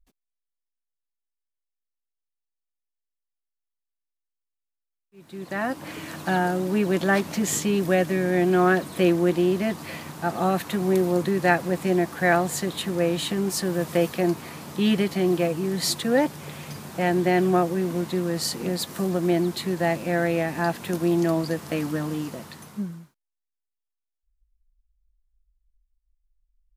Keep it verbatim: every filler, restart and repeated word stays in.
We do that. Uh, we would like to see whether or not they would eat it. Uh, often we will do that within a corral situation so that they can eat it and get used to it. And then what we will do is, is pull them into that area after we know that they will eat it. Mm-hmm.